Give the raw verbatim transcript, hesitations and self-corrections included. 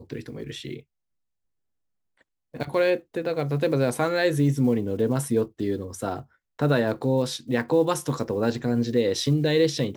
ってる人もいるし、これってだから例えばじゃあサンライズ出雲に乗れますよっていうのをさ、ただ夜行夜行バスとかと同じ感じで寝台列車に